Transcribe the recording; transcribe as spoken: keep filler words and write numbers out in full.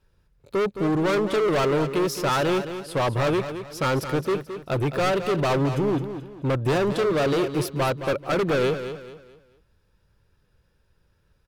तो पूर्वांचल वालों के सारे स्वाभाविक सांस्कृतिक अधिकार के बावजूद मध्यांचल वाले इस बात पर अड़ गए